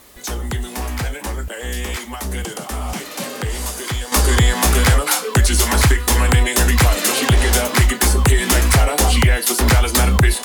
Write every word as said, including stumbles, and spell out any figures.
Tell him give me one minute. Hey, Macarena. Hey, Macarena, Macarena, Macarena. Bitches on my stick, but my name ain't Harry Potter. She lick it up, make it disappear like Tata. She asked for some dollars, not a bitch.